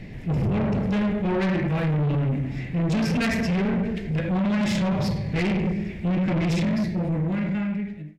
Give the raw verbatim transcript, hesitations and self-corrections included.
of one of them already buy online. And just last year, the online shops paid in commissions over one hundred